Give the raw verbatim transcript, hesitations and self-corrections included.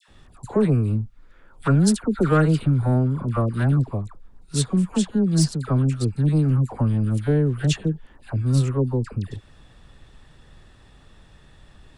Accordingly, when Yusuf Agadi came home about nine o'clock, his unfortunate Missus Gummidge was knitting in her corner in a very wretched and miserable condition.